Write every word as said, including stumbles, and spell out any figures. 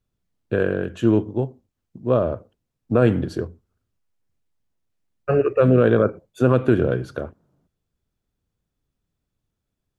えー中国語はないんですよ。単語と単語の間がつながってるじゃないですか。